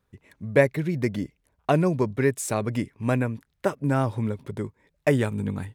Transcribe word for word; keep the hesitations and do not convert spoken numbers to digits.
ꯕꯦꯀꯔꯤꯗꯒꯤ ꯑꯅꯧꯕ ꯕ꯭ꯔꯦꯗ ꯁꯥꯕꯒꯤ ꯃꯅꯝ ꯇꯞꯅ ꯍꯨꯝꯂꯛꯄꯗꯨ ꯑꯩ ꯌꯥꯝꯅ ꯅꯨꯡꯉꯥꯏ꯫